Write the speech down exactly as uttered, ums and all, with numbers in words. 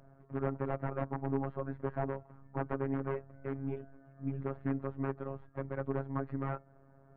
Durante la tarde como nuboso despejado, cota de nieve en mil, mil doscientos metros, temperaturas máximas